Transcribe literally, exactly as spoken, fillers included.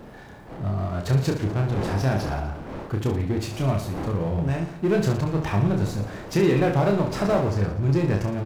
어, 정책 비판 좀 자제하자. 그쪽 외교에 집중할 수 있도록 네. 이런 전통도 다 무너졌어요. 제 옛날 발언록 찾아보세요. 문재인 대통령